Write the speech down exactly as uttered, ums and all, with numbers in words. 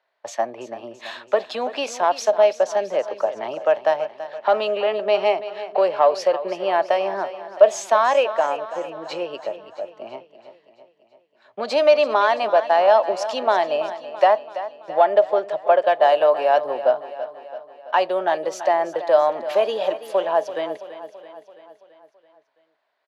पसंद ही नहीं, पर क्योंकि साफ सफाई पसंद है तो करना ही पड़ता है। हम इंग्लैंड में हैं, कोई हाउस हेल्प नहीं आता यहाँ, पर सारे काम फिर मुझे ही करने पड़ते हैं। मुझे मेरी माँ ने बताया, उसकी माँ ने, दैट वंडरफुल थप्पड़ का डायलॉग याद होगा, I don't understand the term very helpful husband,